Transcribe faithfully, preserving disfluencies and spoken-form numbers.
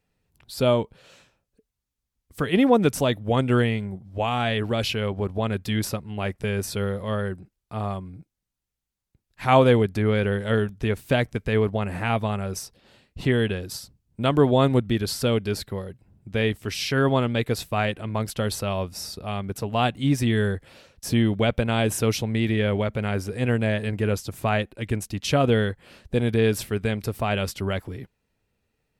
So for anyone that's like wondering why Russia would want to do something like this, or, or um, how they would do it, or, or the effect that they would want to have on us, here it is. Number one would be to sow discord. They for sure want to make us fight amongst ourselves. Um, it's a lot easier to weaponize social media, weaponize the internet, and get us to fight against each other than it is for them to fight us directly.